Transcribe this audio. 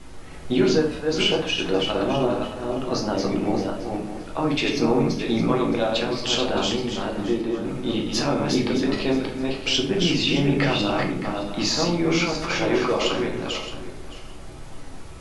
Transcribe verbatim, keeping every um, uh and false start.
Józef wszedłszy do Sztefana, oznacał mu: Ojciec mój i moi bracia z trzodami i całym dobytkiem przybyli z ziemi Kanaan i są już w kraju Goszyn.